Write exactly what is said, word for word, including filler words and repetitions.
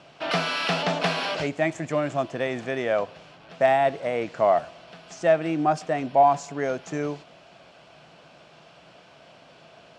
Hey, thanks for joining us on today's video. Bad A car. seventy Mustang Boss three oh two.